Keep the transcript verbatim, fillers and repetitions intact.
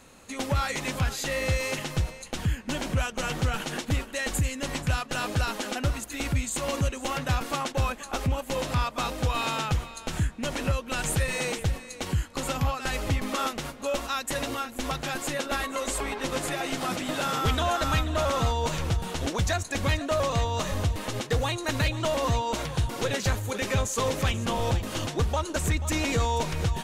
You why you never share? No be gra gra gra, leave that thing, no be blah blah blah. I know be Stevie, so no the one that fanboy. I come up for Abaqua. No be low glass, eh? Cause I hot like P-Man. Go ask any man from my cartel line, no sweet, they go tell you my belong. We know the mind, no. We just the grind, no. The wine and I know. With the chef with the girl so fine, no. We born the city, oh.